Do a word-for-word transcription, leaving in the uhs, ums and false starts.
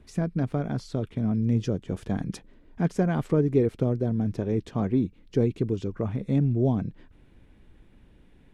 صد نفر از ساکنان نجات یافتند. اکثر افراد گرفتار در منطقه تاری، جایی که بزرگراه ام یک